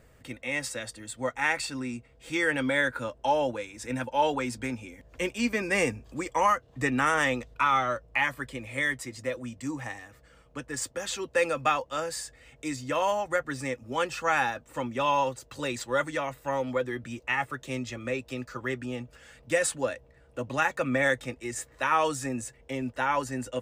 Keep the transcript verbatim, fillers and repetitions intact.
ancestors were actually here in America always and have always been here. And even then, we aren't denying our African heritage that we do have. But the special thing about us is y'all represent one tribe from y'all's place, wherever y'all from, whether it be African, Jamaican, Caribbean. Guess what? The Black American is thousands and thousands of